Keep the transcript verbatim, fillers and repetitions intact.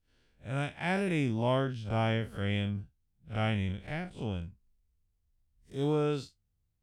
and I added a large diaphragm dining Athlon. It was